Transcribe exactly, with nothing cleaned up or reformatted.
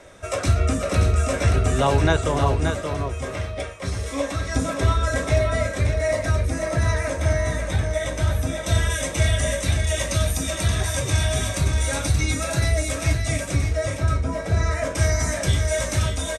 Loudness on, loudness on off.